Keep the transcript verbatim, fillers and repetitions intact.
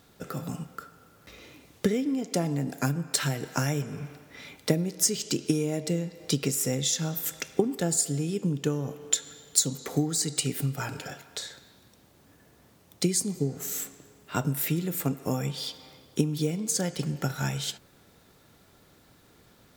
Bringe deinen Anteil ein, damit sich die Erde, die Gesellschaft und das Leben dort zum Positiven wandelt. Diesen Ruf haben viele von euch im jenseitigen Bereich